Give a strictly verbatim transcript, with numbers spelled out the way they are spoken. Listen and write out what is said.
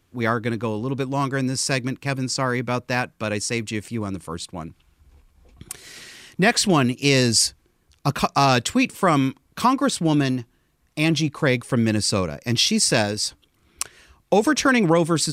We are going to go a little bit longer in this segment. Kevin, sorry about that, but I saved you a few on the first one. Next one is a, a tweet from Congresswoman Angie Craig from Minnesota. And she says, overturning Roe v.